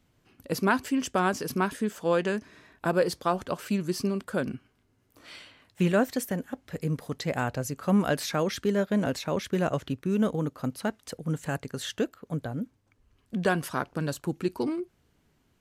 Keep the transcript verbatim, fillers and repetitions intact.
Es macht viel Spaß, es macht viel Freude, aber es braucht auch viel Wissen und Können. Wie läuft es denn ab im Impro-Theater? Sie kommen als Schauspielerin, als Schauspieler auf die Bühne ohne Konzept, ohne fertiges Stück und dann? Dann fragt man das Publikum.